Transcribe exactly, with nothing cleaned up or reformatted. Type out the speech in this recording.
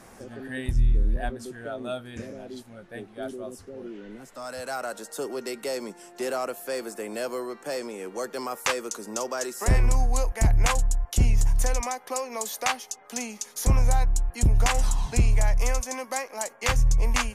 It's been crazy, the atmosphere, I love it, and I just want to thank you guys for all the support. Started out, I just took what they gave me, did all the favors, they never repay me. It worked in my favor, cause nobody said brand new whip, got no keys. Tell them my clothes, no starch, please. Soon as I, you can go leave. Got M's in the bank, like yes, indeed.